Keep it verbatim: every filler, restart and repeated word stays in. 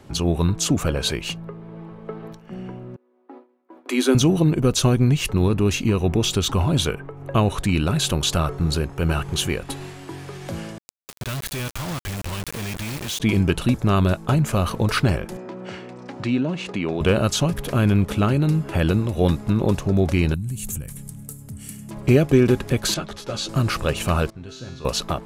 Sensoren zuverlässig. Die Sensoren überzeugen nicht nur durch ihr robustes Gehäuse, auch die Leistungsdaten sind bemerkenswert. Dank der Power-Pinpoint-L E D ist die Inbetriebnahme einfach und schnell. Die Leuchtdiode erzeugt einen kleinen, hellen, runden und homogenen Lichtfleck. Er bildet exakt das Ansprechverhalten des Sensors ab.